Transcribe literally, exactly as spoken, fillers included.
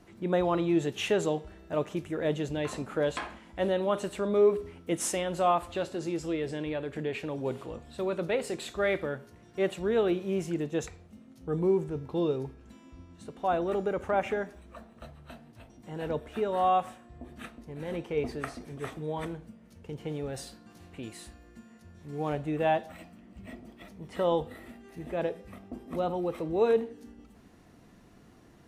You may want to use a chisel. That'll keep your edges nice and crisp. And then once it's removed, it sands off just as easily as any other traditional wood glue. So with a basic scraper, it's really easy to just remove the glue. Just apply a little bit of pressure, and it'll peel off, in many cases, in just one continuous piece. You want to do that until you've got it level with the wood.